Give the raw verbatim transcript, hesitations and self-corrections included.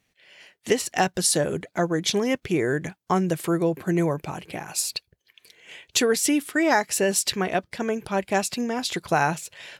This episode originally appeared on the Frugalpreneur podcast. To receive free access to my upcoming podcasting masterclass,